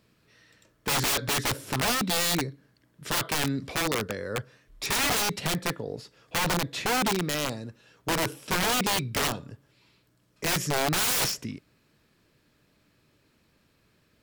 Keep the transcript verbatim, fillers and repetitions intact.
There's a there's a three D fucking polar bear, two D tentacles, holding a two D man with a three D gun. It's nasty.